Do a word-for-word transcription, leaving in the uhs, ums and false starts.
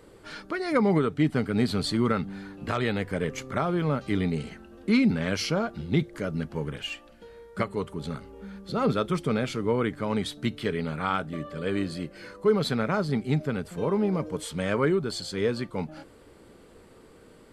Pa njega mogu da pitam kad nisam siguran da li je neka reč pravilna ili nije. I Neša nikad ne pogreši. Kako otkud znam? Znam zato što Neša govori kao oni spikeri na radiju i televiziji, kojima se na raznim internet forumima podsmevaju da se sa jezikom